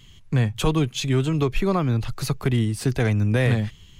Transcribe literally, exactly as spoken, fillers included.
네, 저도 지금 요즘도 피곤하면 다크서클이 있을 때가 있는데 네.